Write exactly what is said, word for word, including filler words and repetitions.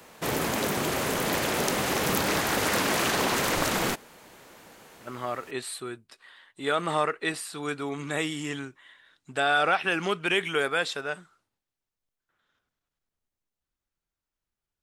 يا نهار اسود، يا نهار اسود ومنيل. ده راح للموت برجله يا باشا ده.